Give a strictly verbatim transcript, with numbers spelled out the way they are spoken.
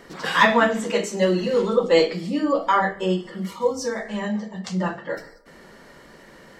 I wanted to get to know you a little bit. You are a composer and a conductor.